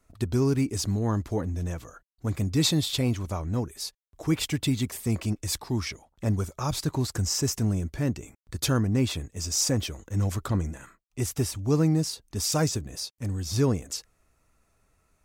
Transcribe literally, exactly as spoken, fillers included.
Stability is more important than ever. When conditions change without notice, quick strategic thinking is crucial. And with obstacles consistently impending, determination is essential in overcoming them. It's this willingness, decisiveness, and resilience